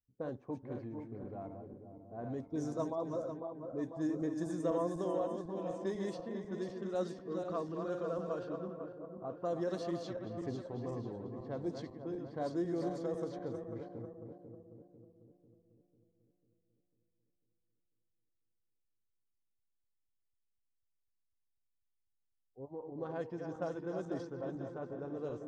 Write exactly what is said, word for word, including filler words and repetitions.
Ben çok kötüymüşüm beraber. Yani Medcezir zamanında, Medcezir, Medcezir zamanında o vardı. Sonra liseye geçtim. Lisede işte birazcık ön kaldırmaya falan başladım. Hatta bir ara şey çıktı. Lisenin sonlarına doğru. İçeride çıktı. İçeride gördüm sen saçı kazıtmıştın. Onu, ona herkes cesaret edemez de işte ben cesaret edenler arasında.